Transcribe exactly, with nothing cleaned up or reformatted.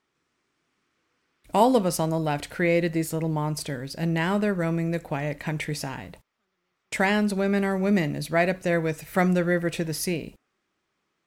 All of us on the left created these little monsters, and now they're roaming the quiet countryside. Trans women are women is right up there with From the River to the Sea.